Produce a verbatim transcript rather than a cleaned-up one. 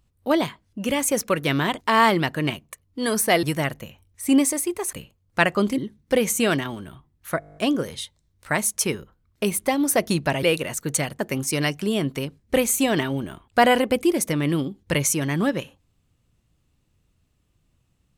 Hola, gracias por llamar a Alma Connect. Nos ayudarte. Si necesitas que, para continuar, presiona uno. For English, press two. Estamos aquí para alegra escuchar. Atención al cliente, presiona uno. Para repetir este menú, presiona nueve.